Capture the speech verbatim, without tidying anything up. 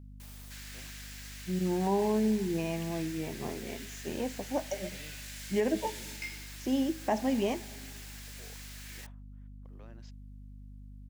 Muy bien, muy bien, muy bien. Sí, estás, eh, yo creo que sí, vas muy bien. Oh, ya, por lo menos.